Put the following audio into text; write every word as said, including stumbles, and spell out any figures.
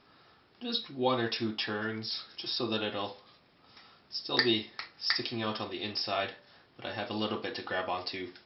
just one or two turns, just so that it'll still be sticking out on the inside, but I have a little bit to grab onto